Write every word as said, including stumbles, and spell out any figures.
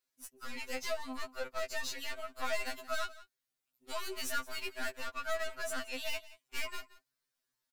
आणि त्याचे होमवर्क करपाचे आशिल्ले म्हूण कळ्ळें ना तुका? दोन दिसां पयलीं प्राध्यापकान आमकां सांगिल्लें तें ना.